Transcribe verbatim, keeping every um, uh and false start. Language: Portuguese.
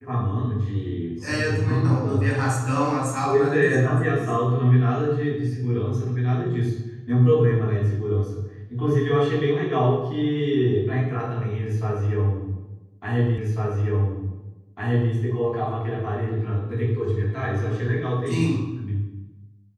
Falando de É, eu também não, não vi segurança. arrastão, assalto, Pois nada é, disso não vi aconteceu. assalto, não vi nada de de segurança, não vi nada disso, nenhum problema, né, de segurança. Inclusive eu achei bem legal que pra entrar também eles faziam a revi eles faziam a revista e colocavam aquele aparelho pra detector de metais, eu achei legal ter isso, Sim. sabe.